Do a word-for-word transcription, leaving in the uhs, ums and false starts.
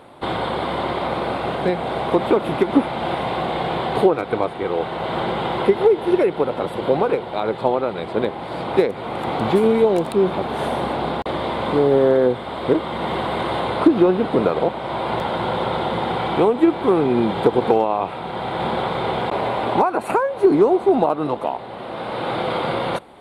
ね、こっちは結局こうなってますけど、結局いちじかんいっぽんだからそこまであれ変わらないですよね。でじゅうよんふんはち、えー、えくじよんじゅっぷんだろ。よんじゅっぷんってことはまださんじゅうよんふんもあるのか。